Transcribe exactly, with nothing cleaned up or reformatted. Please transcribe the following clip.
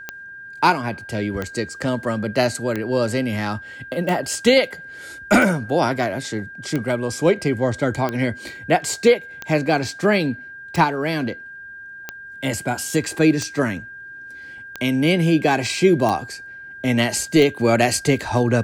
I don't have to tell you where sticks come from, but that's what it was anyhow. And that stick, boy, I got I should should grab a little sweet tea before I start talking here. That stick has got a string tied around it, and it's about six feet of string. And then he got a shoebox, and that stick, well, that stick hold up